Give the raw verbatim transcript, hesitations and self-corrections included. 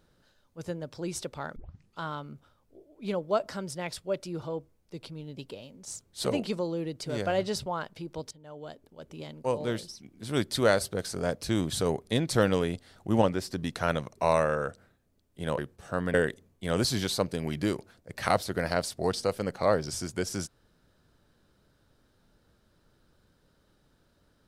within the police department. Um, you know, what comes next? What do you hope the community gains? So, I think you've alluded to it, yeah. but I just want people to know what, what the end well, goal there's, is. There's really two aspects of that too. So internally, we want this to be kind of our, you know, a permanent, you know, this is just something we do. The cops are going to have sports stuff in the cars. This is, this is,